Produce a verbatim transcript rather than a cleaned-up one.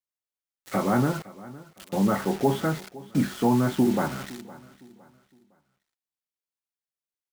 Sabana, zonas rocosas y zonas urbanas.